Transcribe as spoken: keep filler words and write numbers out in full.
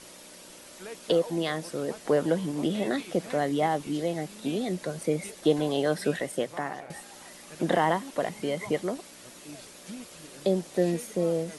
etnias o de pueblos indígenas que todavía viven aquí, entonces tienen ellos sus recetas raras, por así decirlo. Entonces